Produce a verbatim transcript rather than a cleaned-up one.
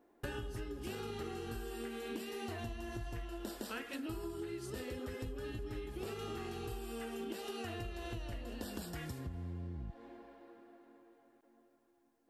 I can only stay living with me for, yeah.